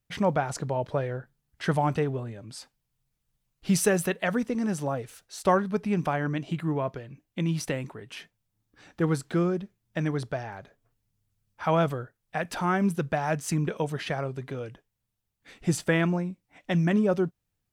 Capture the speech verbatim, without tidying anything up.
professional basketball player, Trevonte Williams. He says that everything in his life started with the environment he grew up in, in East Anchorage. There was good and there was bad. However, at times the bad seemed to overshadow the good. His family and many other